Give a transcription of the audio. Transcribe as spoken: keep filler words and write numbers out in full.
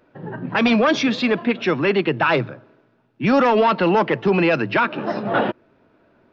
I mean, once you've seen a picture of Lady Godiva, you don't want to look at too many other jockeys.